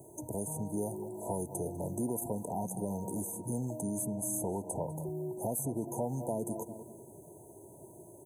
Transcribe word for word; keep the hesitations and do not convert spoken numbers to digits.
sprechen wir heute, mein lieber Freund Adrian und ich, in diesem Soul Talk. Herzlich willkommen bei die